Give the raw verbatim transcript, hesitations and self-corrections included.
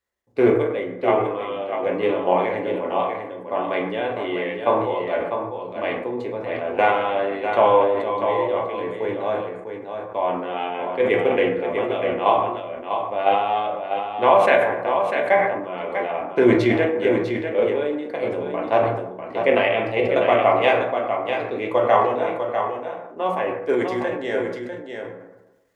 Từ quyết định trong, ơ, gần như là mọi cái hành động của nó. Còn mình nhá thì không của gần không mình cũng chỉ có thể là ra cho cho mấy nhỏ cái lời khuyên thôi. Còn, à, cái việc quyết định là vẫn ở nó nó và và nó sẽ phải có sẽ cách mà, gọi là, từ chịu trách nhiệm từ chịu trách đối với những cái hành động của bản thân. Thì cái này em thấy rất là quan trọng nhá, rất quan trọng nhá, cực kỳ quan trọng luôn á, quan trọng luôn á. Nó phải tự chịu trách nhiệm chịu trách nhiệm.